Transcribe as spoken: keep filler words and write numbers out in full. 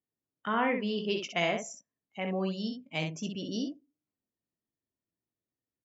R V H S, M O E, and T P E?